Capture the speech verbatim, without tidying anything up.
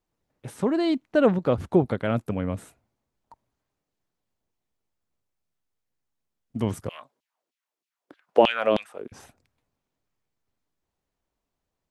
それで言ったら僕は福岡かなって思います。どうですか？ファイナルアンサーです。